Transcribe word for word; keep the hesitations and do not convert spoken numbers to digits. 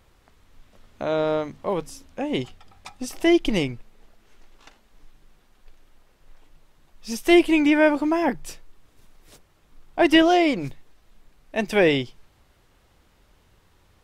Um, oh, wat... Hé, hey, dit is een tekening. Dit is een tekening die we hebben gemaakt. Uit deel één. En twee.